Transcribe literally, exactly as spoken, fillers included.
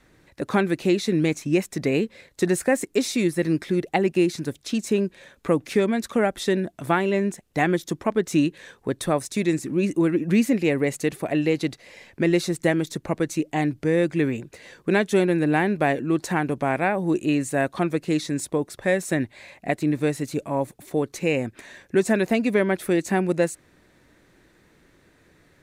The convocation met yesterday to discuss issues that include allegations of cheating, procurement corruption, violence, damage to property, where twelve students re- were recently arrested for alleged malicious damage to property and burglary. We're now joined on the line by Luthando Bara, who is a convocation spokesperson at the University of Fort Hare. Luthando, thank you very much for your time with us.